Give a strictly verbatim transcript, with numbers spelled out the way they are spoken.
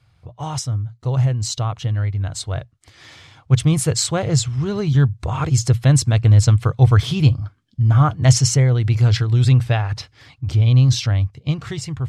Awesome. Go ahead and stop generating that sweat, which means that sweat is really your body's defense mechanism for overheating, not necessarily because you're losing fat, gaining strength, increasing performance,